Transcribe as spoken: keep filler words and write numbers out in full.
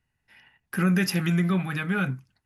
그런데 재밌는 건 뭐냐면